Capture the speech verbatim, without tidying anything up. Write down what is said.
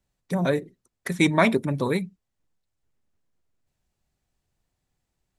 Trời ơi, cái phim mấy chục năm tuổi.